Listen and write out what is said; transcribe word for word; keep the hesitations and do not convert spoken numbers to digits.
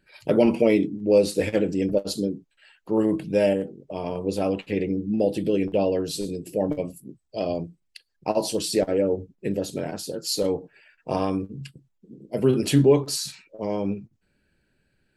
at one point was the head of the investment group that uh, was allocating multi-billion dollars in the form of um, outsourced C I O investment assets. So um, I've written two books. Um,